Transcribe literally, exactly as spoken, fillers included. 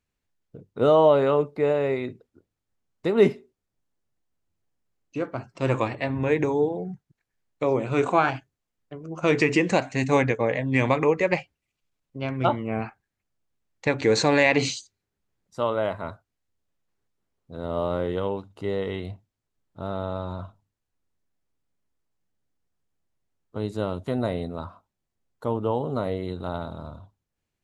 Rồi, ok. Tiếp đi. Tiếp à? Thôi được rồi, em mới đố câu này hơi khoai. Em cũng hơi chơi chiến thuật thế thôi, được rồi, em nhường bác đố tiếp đây. Anh em Ốc. mình à, theo kiểu Sole đi. Sau này hả? Rồi, ok. À, bây giờ cái này là câu đố này là